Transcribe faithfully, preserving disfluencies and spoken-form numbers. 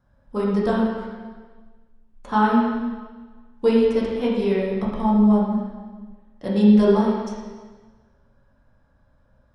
or in the dark, time weighted heavier upon one than in the light.